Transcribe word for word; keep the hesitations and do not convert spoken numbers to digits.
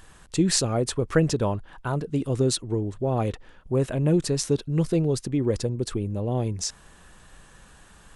Two sides were printed on and the others ruled wide, with a notice that nothing was to be written between the lines.